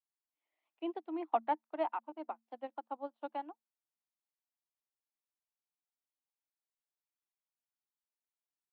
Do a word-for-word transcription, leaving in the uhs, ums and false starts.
কিন্তু তুমি হঠাৎ করে আভাবে বাচ্চাদের কথা বলছো কেন?